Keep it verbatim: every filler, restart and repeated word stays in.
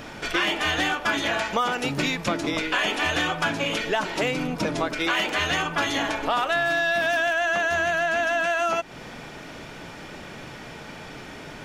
Hay jaleo pa' allá. Maniquí pa' aquí. Hay jaleo pa' aquí. La gente pa' aquí. Hay jaleo pa' allá. ¡Jaleo!